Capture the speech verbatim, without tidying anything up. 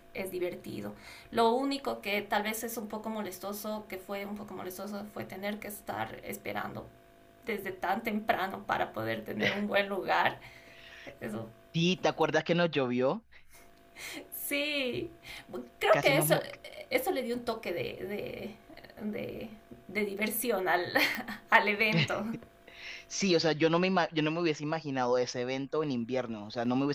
es divertido. Lo único que tal vez es un poco molestoso, que fue un poco molestoso, fue tener que estar esperando desde tan temprano para poder tener un buen lugar. Eso. Sí, ¿te acuerdas que nos llovió? Sí, creo Casi que nos... eso, mo- eso le dio un toque de, de, de, de diversión al, al evento. Sí, o sea, yo no me, ima- yo no me hubiese imaginado ese evento en invierno, o sea, no me hubiese